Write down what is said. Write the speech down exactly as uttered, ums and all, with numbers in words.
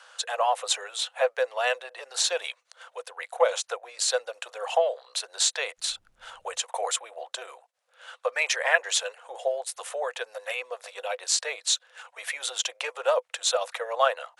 and officers have been landed in the city with the request that we send them to their homes in the States, which of course we will do. But Major Anderson, who holds the fort in the name of the United States, refuses to give it up to South Carolina.